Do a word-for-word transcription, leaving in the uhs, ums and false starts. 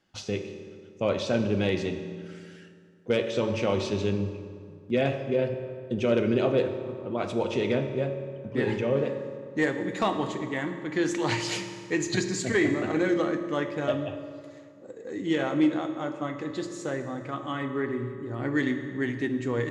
fantastic. Thought it sounded amazing. Great song choices, and yeah, yeah, enjoyed every minute of it. I'd like to watch it again. Yeah, completely yeah. enjoyed it. Yeah, but we can't watch it again because like it's just a stream. I know, like, like, um, yeah. I mean, I, I'd like just to say, like, I, I really, you know, I really, really did enjoy it.